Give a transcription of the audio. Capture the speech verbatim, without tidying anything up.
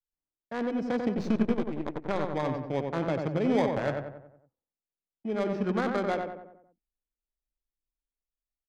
And in assessing the suitability of the current ones for anti-submarine warfare, you know, you should remember that